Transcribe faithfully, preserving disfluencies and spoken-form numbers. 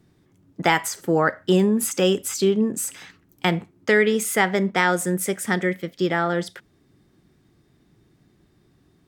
That's for in-state students, and thirty-seven thousand six hundred fifty dollars per